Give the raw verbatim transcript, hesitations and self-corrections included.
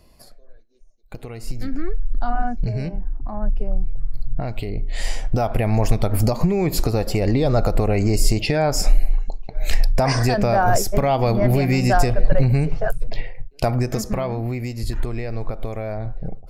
которая сидит. Окей, окей. Окей. Да, прям можно так вдохнуть, сказать «я Лена», которая есть сейчас. Там где-то да, справа я, я вы Лена, видите... Да, угу. Там где-то угу. справа вы видите ту Лену, которая